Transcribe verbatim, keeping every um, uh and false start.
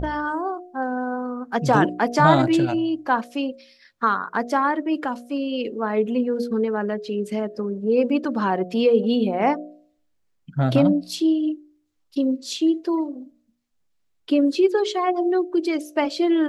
सकता अ, दो, अचार अचार हाँ अचार। भी काफी। हाँ, अचार भी काफी वाइडली यूज होने वाला चीज है, तो ये भी तो भारतीय ही है। हाँ हाँ। किमची। किमची तो किमची तो शायद हम लोग कुछ स्पेशल